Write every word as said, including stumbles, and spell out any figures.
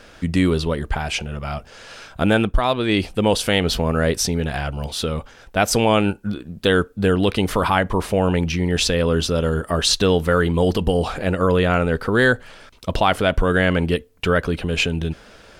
you do is what you're passionate about. And then the, probably the most famous one, right? Seaman to Admiral. So that's the one they're they're looking for high performing junior sailors that are are still very moldable and early on in their career. Apply for that program and get directly commissioned. And